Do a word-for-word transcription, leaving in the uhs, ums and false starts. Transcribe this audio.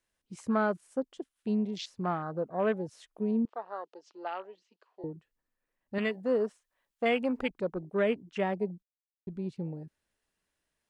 He smiled such a fiendish smile that Oliver screamed for help as loud as he could, and at this Fagin picked up a great jagged to beat him with.